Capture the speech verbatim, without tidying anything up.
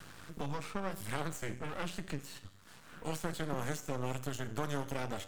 pohoršovať v rámci, ešte keď osvedčeného hesla Marto, že do neho trádaš